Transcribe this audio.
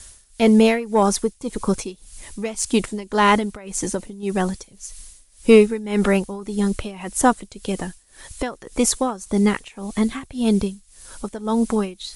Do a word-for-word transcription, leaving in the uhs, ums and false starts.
and Mary was, with difficulty, rescued from the glad embraces of her new relatives, who, remembering all the young pair had suffered together, felt that this was the natural and happy ending of the long voyage